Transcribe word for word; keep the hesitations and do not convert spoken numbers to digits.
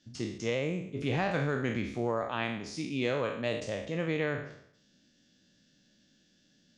Today, if you haven't heard me before, I'm the C E O at MedTech Innovator.